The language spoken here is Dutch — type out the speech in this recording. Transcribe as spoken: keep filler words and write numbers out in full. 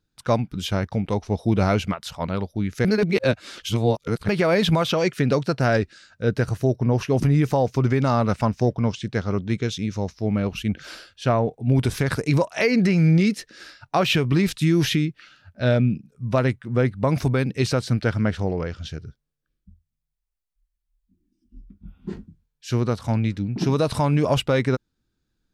kamp. Dus hij komt ook voor goede huis. Maar het is gewoon een hele goede fan. Uh, het met jou eens, Marcel. Ik vind ook dat hij uh, tegen Volkanovski, of in ieder geval voor de winnaar van Volkanovski tegen Rodriguez, in ieder geval formeel gezien, zou moeten vechten. Ik wil één ding niet. Alsjeblieft, U F C. Um, waar, ik, waar ik bang voor ben, is dat ze hem tegen Max Holloway gaan zetten. Zullen we dat gewoon niet doen? Zullen we dat gewoon nu afspreken?